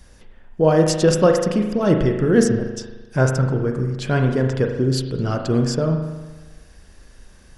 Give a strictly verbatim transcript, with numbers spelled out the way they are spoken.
Why, it's just like sticky flypaper, isn't it? Asked Uncle Wiggily, trying again to get loose, but not doing so.